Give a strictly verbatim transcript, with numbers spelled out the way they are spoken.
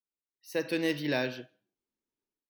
Ça tenait village.